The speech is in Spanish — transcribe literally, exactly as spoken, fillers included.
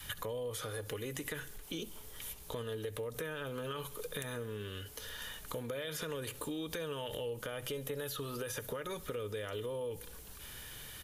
cosas de política, y con el deporte al menos eh, conversan o discuten o, o cada quien tiene sus desacuerdos, pero de algo